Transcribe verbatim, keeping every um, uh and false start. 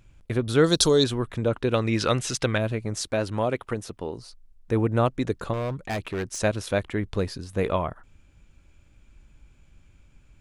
If observatories were conducted on these unsystematic and spasmodic principles, they would not be the calm, accurate, satisfactory places they are.